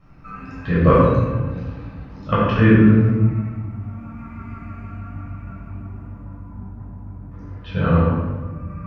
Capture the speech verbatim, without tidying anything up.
Der Button abtreten. Tja.